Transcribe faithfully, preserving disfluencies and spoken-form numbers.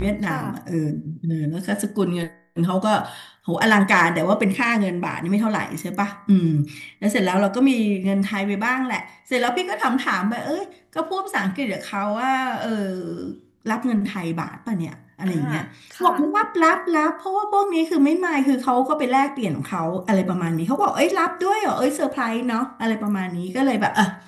เวียดนามอ่ะเอค่ะอเออแล้วก็สกุลเงินเขาก็โหอลังการแต่ว่าเป็นค่าเงินบาทนี่ไม่เท่าไหร่ใช่ปะอืมแล้วเสร็จแล้วเราก็มีเงินไทยไปบ้างแหละเสร็จแล้วพี่ก็ถามถามไปเอ้ยก็พูดภาษาอังกฤษกับเขาว่าเออรับเงินไทยบาทป่ะเนี่ยอะไรอ่าอย่างเงี้ยบอค่ะกรับรับรับเพราะว่าพวกนี้คือไม่มายคือเขาก็ไปแลกเปลี่ยนของเขาอะไรประมาณนี้เขาบอกเอ้ยรับด้วยเหรอเอ้ยเซอร์ไพรส์เนาะอะไรประมาณนี้ก็เลยแบบเออ